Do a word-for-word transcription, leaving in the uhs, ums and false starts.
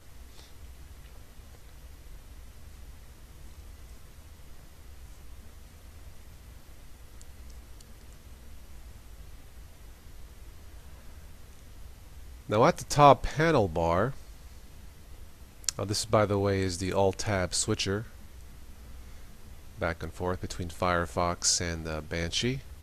Now at the top panel bar, oh, this by the way is the Alt-Tab switcher, back and forth between Firefox and uh, Banshee.